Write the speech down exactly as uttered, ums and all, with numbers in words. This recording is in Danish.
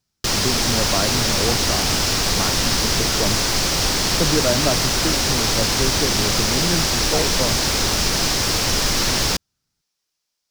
Med Biden overtager magten på Trump. Så bliver der anlagt et skilsminde fra selskabet Dominion, som står for